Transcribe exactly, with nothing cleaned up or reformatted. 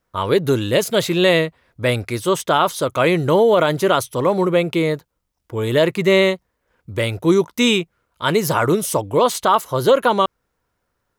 हांवें धल्लेंच नाशिल्लें बँकेचो स्टाफ सकाळीं णव वरांचेर आसतलो म्हूण बँकेंत. पळयल्यार कितें, बँकूय उक्ती आनी झाडून सगळो स्टाफ हजर कामाक!